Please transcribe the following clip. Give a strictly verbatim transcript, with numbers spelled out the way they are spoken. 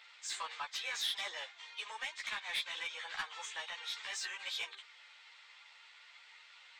Ist von Matthias Schnelle. Im Moment kann Herr Schnelle Ihren Anruf leider nicht persönlich entgegennehmen.